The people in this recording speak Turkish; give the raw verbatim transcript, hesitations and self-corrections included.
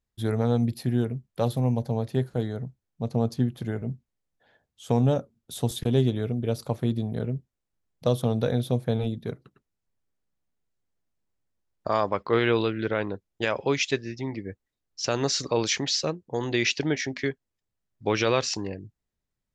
Yazıyorum, hemen bitiriyorum. Daha sonra matematiğe kayıyorum. Matematiği bitiriyorum. Sonra sosyale geliyorum. Biraz kafayı dinliyorum. Daha sonra da en son fene gidiyorum. Aa bak öyle olabilir aynen. Ya o işte dediğim gibi. Sen nasıl alışmışsan onu değiştirme çünkü bocalarsın yani.